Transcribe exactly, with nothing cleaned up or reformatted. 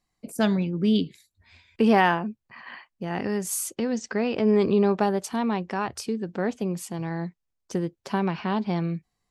some relief. Yeah. Yeah, it was it was great. And then, you know, by the time I got to the birthing center, to the time I had him,